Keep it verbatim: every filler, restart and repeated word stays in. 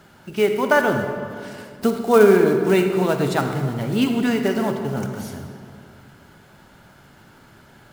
이게 또 다른 득골 브레이커가 되지 않겠느냐. 이 우려에 대해서는 어떻게 생각하세요?